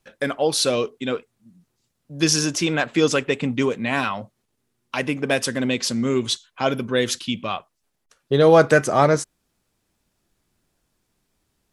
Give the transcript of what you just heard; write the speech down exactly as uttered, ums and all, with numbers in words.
and also, you know, this is a team that feels like they can do it now. I think the Mets are going to make some moves. How do the Braves keep up? You know what? That's honest.